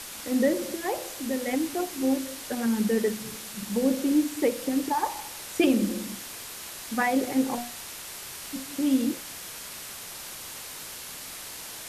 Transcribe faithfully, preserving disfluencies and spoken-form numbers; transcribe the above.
In this slide, the length of both uh, the both these sections are same, while an three